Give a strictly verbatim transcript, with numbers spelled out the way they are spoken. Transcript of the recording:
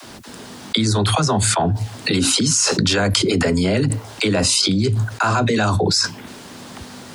Ils ont trois enfants, les fils Jack et Daniel et la fille Arabella Rose.